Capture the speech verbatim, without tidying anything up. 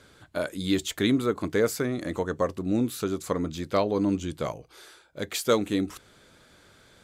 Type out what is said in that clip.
Uh, e estes crimes acontecem em qualquer parte do mundo, seja de forma digital ou não digital. A questão que é importante